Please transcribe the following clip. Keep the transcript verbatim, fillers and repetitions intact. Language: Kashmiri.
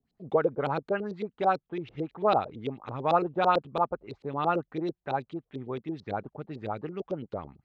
گۄڈٕ گراہکن زِ کیٛاہ تُہۍ ہیٚکوا یِم حوالہٕ جات باپتھ استعمال کٔرتھ تاکہِ تُہۍ وٲتِو زِیٛادٕ کھۄتہٕ زِیٛادٕ لوٗکَن تام۔